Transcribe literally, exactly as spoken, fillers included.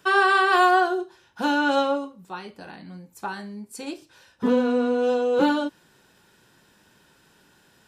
weiter rein und zwanzig,